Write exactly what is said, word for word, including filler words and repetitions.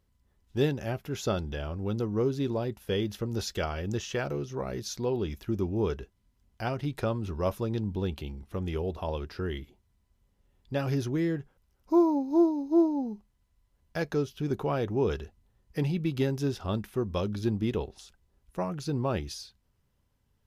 Then after sundown, when the rosy light fades from the sky and the shadows rise slowly through the wood, out he comes ruffling and blinking from the old hollow tree. Now his weird "hoo hoo hoo" echoes through the quiet wood, and he begins his hunt for bugs and beetles, frogs and mice.